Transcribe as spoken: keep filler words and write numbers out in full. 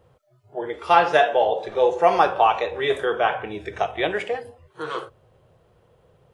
we're going to cause that ball to go from my pocket, reappear back beneath the cup. Do you understand? Mm-hmm.